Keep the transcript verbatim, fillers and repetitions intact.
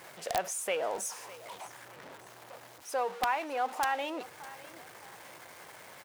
of sales. So by meal planning,